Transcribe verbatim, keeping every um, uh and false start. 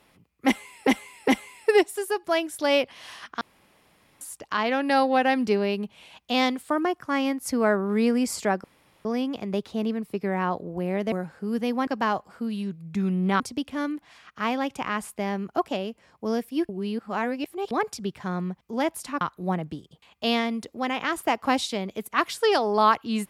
This is a blank slate. I don't know what I'm doing. And for my clients who are really struggling and they can't even figure out where they or who they want about who you do not to become, I like to ask them, okay, well, if you, you want to become, let's talk about want to be. And when I ask that question, it's actually a lot easier